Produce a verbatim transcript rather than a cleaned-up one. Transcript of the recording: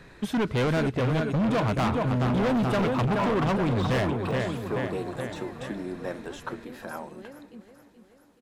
수술을 배열하기 때문에 공정하다. 이런 입장을 반복적으로 하고 있는데